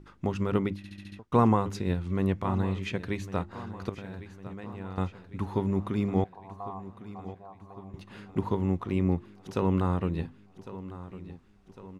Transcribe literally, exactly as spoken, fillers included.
Môžeme robiť proklamácie v mene Pána Ježiša Krista, ktoré menia duchovnú klímu, duchovnú klímu, duchovnú klímu v celom národe. V celom národe. V celom